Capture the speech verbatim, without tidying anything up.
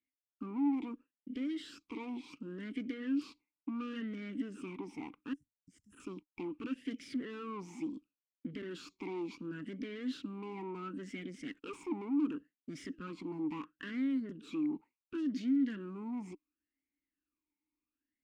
número dois três nove dois seis nove zero zero. Sim, tem o prefixo onze. dois três nove dois seis nove zero zero. Esse número você pode mandar áudio pedindo a música